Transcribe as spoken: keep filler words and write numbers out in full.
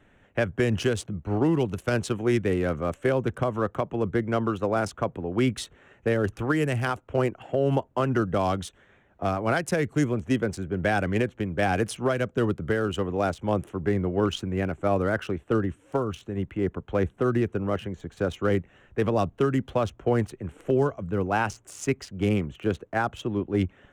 have been just brutal defensively. They have uh, failed to cover a couple of big numbers the last couple of weeks. They are three and a half point home underdogs. Uh, when I tell you Cleveland's defense has been bad, I mean, it's been bad. It's right up there with the Bears over the last month for being the worst in the N F L. They're actually thirty-first in E P A per play, thirtieth in rushing success rate. They've allowed thirty-plus points in four of their last six games. Just absolutely